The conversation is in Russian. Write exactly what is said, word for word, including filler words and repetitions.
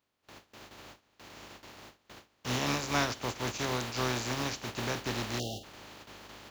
я не знаю что случилось джой извини что тебя перебила